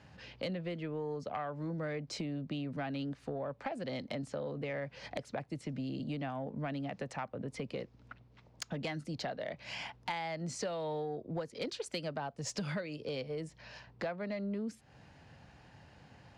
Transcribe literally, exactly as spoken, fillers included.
individuals are rumored to be running for president, and so they're expected to be, you know, running at the top of the ticket against each other. And so what's interesting about the story is Governor Newsom